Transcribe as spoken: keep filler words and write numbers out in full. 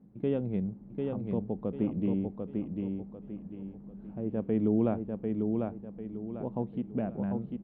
ก็ยังเห็นก็ยังเห็นตัวปกติดีปกติดีใครจะไปรู้ล่ะจะไปรู้ล่ะว่าเขาคิดแบบนั้น